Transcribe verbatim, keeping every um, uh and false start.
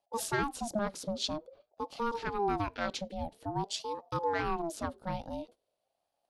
Besides his marksmanship, the kid had another attribute for which he admired himself greatly.